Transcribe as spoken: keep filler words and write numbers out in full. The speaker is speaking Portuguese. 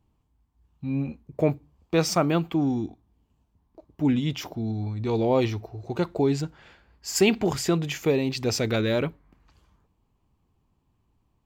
um, com pensamento político, ideológico, qualquer coisa, cem por cento diferente dessa galera.